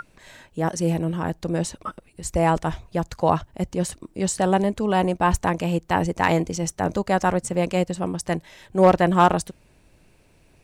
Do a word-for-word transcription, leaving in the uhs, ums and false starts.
Ja siihen on haettu myös STEAlta jatkoa, että jos, jos sellainen tulee, niin päästään kehittämään sitä entisestään. Tukea tarvitsevien kehitysvammaisten nuorten harrastus.